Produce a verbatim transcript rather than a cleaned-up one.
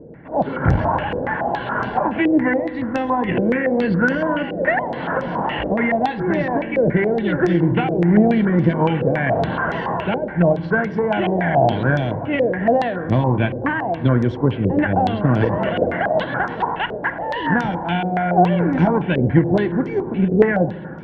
Fucking rage, no way. Where was that? Oh yeah, that's great. Stick your tail in your face. That will really make it okay. That's not sexy at all. Yeah. Here, hello. No, that. Hi. No, you're squishing your tail. It's not it. Now, uh, how are things? You play. What do you, you play? A,